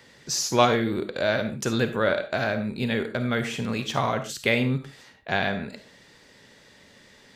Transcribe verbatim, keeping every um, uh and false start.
slow, um, deliberate, um, you know, emotionally charged game. Um,